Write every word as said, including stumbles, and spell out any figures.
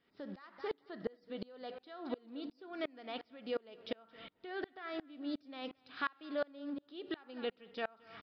So that's it for this video lecture. We'll meet soon in the next video lecture. Till the time we meet next, happy learning, keep loving literature.